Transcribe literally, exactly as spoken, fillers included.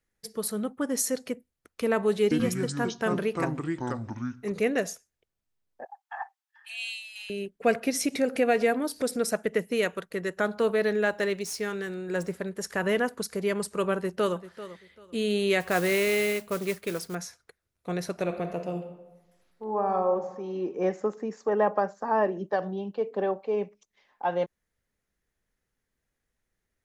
esposo, no puede ser que, que la bollería esté tan, tan rica. ¿Entiendes? Y cualquier sitio al que vayamos, pues nos apetecía, porque de tanto ver en la televisión, en las diferentes cadenas, pues queríamos probar de todo. Y acabé con diez kilos más. Con eso te lo cuento todo. Wow, sí, eso sí suele pasar y también que creo que además